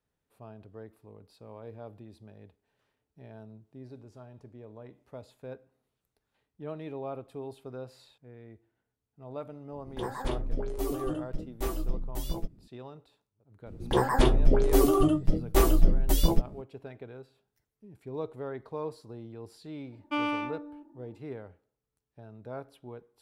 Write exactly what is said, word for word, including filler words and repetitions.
fine to brake fluid. So I have these made, and these are designed to be a light press fit. You don't need a lot of tools for this. A, an eleven millimeter socket, clear R T V silicone sealant. I've got a spark clamp here. This is a quick syringe, not what you think it is. If you look very closely, you'll see there's a lip right here, and that's what's